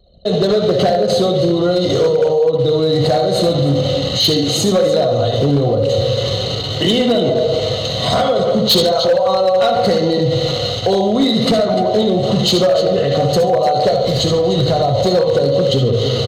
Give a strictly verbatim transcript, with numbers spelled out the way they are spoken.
dabada kaaga soo duuray oo dawladda kaaga soo duushay siba ilaahay inuu wado ciidan xamad ku jira oo aan arkaynin oo wiilkaagu inuu ku jiro ay dhici karto walaalkaa ku jiro wiilkaa abtiga ku jiro